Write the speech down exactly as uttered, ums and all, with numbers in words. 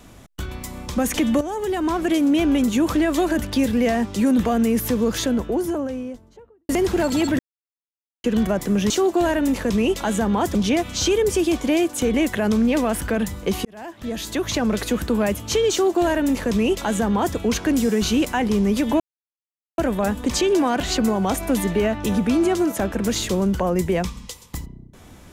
Баскетбола вляма вренме менжухля вғыт кирле. Юнбаны сывлықшын узалы. Зен хуравне бір жиырма двадцатым жылғылары мінхіні Азамат же шерімсе хетре телеэкранумне васкар. Эфира яштюх шамрық чухтугать. Шене жылғылары мінхіні Азамат ушкан юрежи Алина Егорова. Печень мар шымламас тозыбе. Игибинде вон сакр бір шолын палыбе.